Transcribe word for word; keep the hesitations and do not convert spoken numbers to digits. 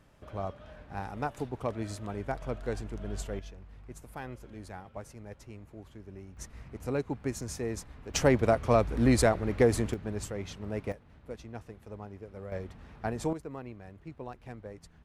Club, uh, and that football club loses money, that club goes into administration. It's the fans that lose out by seeing their team fall through the leagues. It's the local businesses that trade with that club that lose out when it goes into administration, when they get virtually nothing for the money that they're owed. And it's always the money men, people like Ken Bates,